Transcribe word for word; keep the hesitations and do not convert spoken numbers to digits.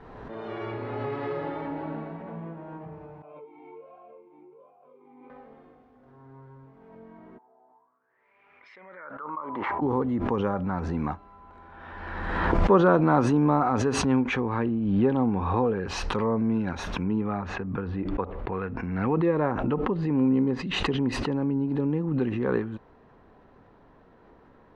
Jsem rád doma, když uhodí pořádná zima. Pořádná zima a ze sněhu čouhají jenom holé stromy a stmívá se brzy odpoledne. Od jara do podzimu mě mezi čtyřmi stěnami nikdo neudrží, ale